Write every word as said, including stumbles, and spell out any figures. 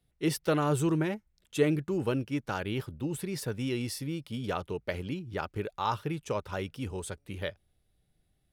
اس تناظر میں، چینگٹو ون کی تاریخ دوسری صدی عیسوی کی یا تو پہلی یا پھر آخری چوتھائی کی ہو سکتی ہے۔